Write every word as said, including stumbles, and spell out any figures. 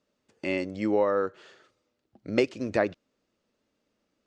and you are making digestion